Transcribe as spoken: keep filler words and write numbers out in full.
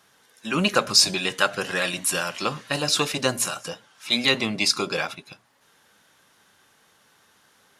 L'unica possibilità per realizzarlo è la sua fidanzata, figlia di un discografica.